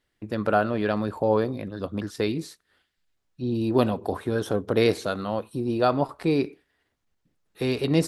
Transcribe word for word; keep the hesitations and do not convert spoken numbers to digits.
temprano, yo era muy joven, en el dos mil seis, y bueno, cogió de sorpresa, ¿no? Y digamos que eh, en